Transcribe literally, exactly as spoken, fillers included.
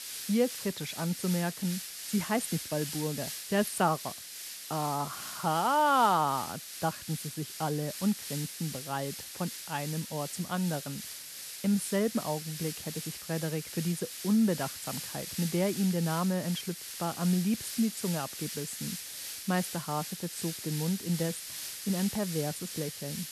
Hier kritisch anzumerken, sie heißt nicht Walburga, der ist Sarah. Aha, dachten sie sich alle und grinsten bereit von einem Ohr zum anderen. Im selben Augenblick hätte sich Frederik für diese Unbedachtsamkeit, mit der ihm der Name entschlüpft war, am liebsten die Zunge abgebissen. Meister Hase verzog den Mund indes in ein perverses Lächeln.